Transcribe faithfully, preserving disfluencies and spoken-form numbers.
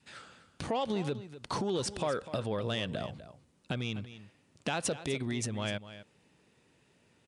Probably the coolest part of Orlando. I mean, that's a big reason why I'm